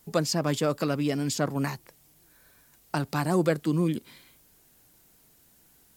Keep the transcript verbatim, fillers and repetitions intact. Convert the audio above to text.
Pensava jo que l'havien ensarronat. El pare ha obert un ull